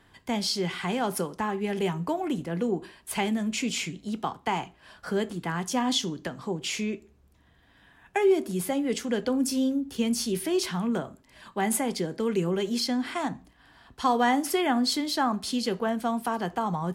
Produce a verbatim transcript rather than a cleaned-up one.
但是还要走大约两公里的路才能去取医保袋和抵达家属等候区。二月底三月初的东京天气非常冷，完赛者都流了一身汗，跑完虽然身上披着官方发的大毛